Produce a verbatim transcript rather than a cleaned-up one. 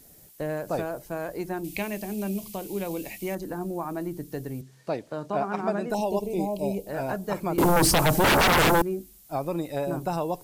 طيب. فإذا كانت عندنا النقطة الأولى والاحتياج الأهم هو عملية التدريب. طيب طبعا أحمد عملية انتهى وقتي. أدت أحمد الصحفي أعذرني نعم. انتهى وقت